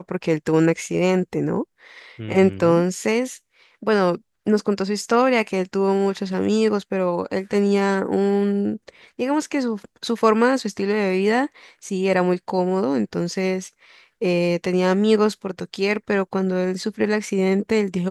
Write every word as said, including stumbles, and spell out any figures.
porque él tuvo un accidente, ¿no? Ujú. Entonces, bueno, nos contó su historia, que él tuvo muchos amigos, pero él tenía un, digamos que su, su forma, su estilo de vida, sí, era muy cómodo, entonces eh, tenía amigos por doquier, pero cuando él sufrió el accidente, él dijo